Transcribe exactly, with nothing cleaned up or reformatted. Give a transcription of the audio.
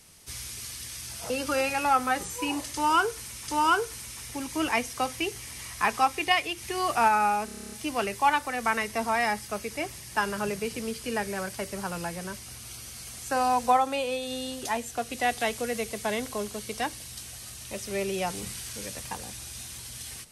এই হয়ে গেল আমার সিম্পল ফল কুলকুল আইস কফি। আর কফিটা একটু কি বলে কড়া করে বানাইতে হয় আইস কফিতে, তা না হলে বেশি মিষ্টি লাগলে আবার খাইতে ভালো লাগে না। সো গরমে এই আইস কফিটা ট্রাই করে দেখতে পারেন, কোল্ড কফিটা। ইটস রিয়েলি ইয়ামি, এটা কালার।